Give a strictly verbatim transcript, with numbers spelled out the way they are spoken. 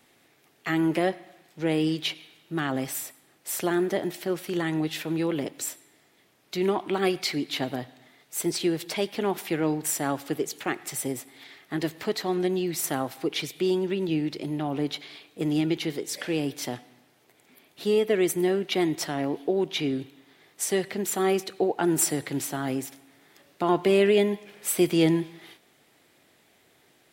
Anger, rage, malice, slander and filthy language from your lips. Do not lie to each other, since you have taken off your old self with its practices and have put on the new self, which is being renewed in knowledge in the image of its Creator. Here there is no Gentile or Jew, circumcised or uncircumcised, barbarian, Scythian,